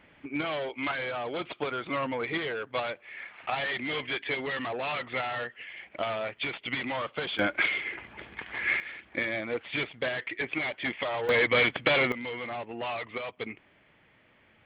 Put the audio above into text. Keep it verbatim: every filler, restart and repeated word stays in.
No, my uh, wood splitter's normally here, but I moved it to where my logs are uh, just to be more efficient. And it's just back, it's not too far away, but it's better than moving all the logs up and